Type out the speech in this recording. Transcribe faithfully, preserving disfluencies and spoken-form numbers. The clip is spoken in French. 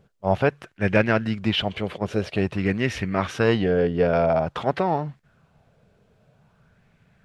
En fait, la dernière Ligue des Champions française qui a été gagnée, c'est Marseille euh, il y a trente ans, hein.